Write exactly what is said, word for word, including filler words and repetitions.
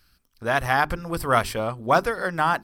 That happened with Russia, whether or not